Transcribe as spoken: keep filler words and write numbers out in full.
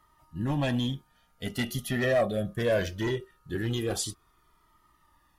Nomani était titulaire d'un Ph.D. de l'université.